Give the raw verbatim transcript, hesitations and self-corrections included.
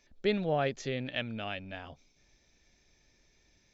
Bin white in M nine now.